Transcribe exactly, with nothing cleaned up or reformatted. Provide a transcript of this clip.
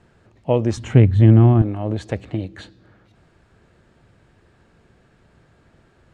all these tricks, you know, and all these techniques.